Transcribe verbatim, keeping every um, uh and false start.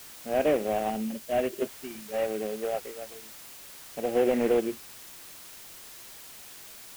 अरे वाह सारी कुत्ती गायब हो जाएगी वाकई वाकई। अरे हो गए निरोगी।